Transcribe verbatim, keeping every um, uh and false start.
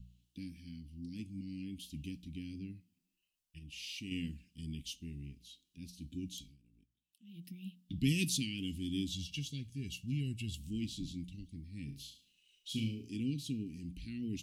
that have like minds to get together and share an experience. That's the good side of it. I agree. The bad side of it is, is just like this. We are just voices and talking heads. So it also empowers